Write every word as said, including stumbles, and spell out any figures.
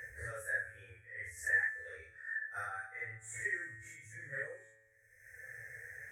What does that mean exactly? Uh, and two, G two Mills.